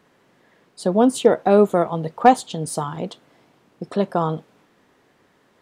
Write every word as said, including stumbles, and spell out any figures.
So once you're over on the question side, you click on